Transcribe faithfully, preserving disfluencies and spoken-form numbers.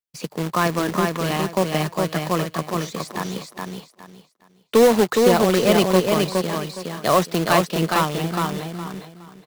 kun kaivoin kaivoin ja kopea koita kolikkopussistani. Tuohuksia oli eri kokoisia ja ostin kaikkein kalleimman.